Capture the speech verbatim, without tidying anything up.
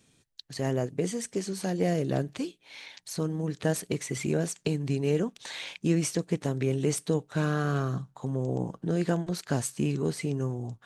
O sea, las veces que eso sale adelante son multas excesivas en dinero y he visto que también les toca como, no digamos castigo, sino